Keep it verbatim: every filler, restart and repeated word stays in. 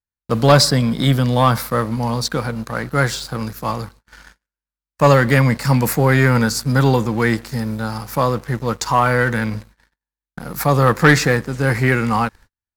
the blessing, even life forevermore. Let's go ahead and pray. Gracious Heavenly Father. Father, again, we come before you, and it's the middle of the week, and uh, Father, people are tired, and uh, Father, I appreciate that they're here tonight.